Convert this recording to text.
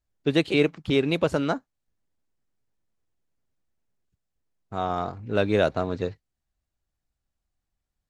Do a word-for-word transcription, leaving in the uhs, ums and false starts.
तुझे खीर खीर नहीं पसंद ना? हाँ, लग ही रहा था मुझे।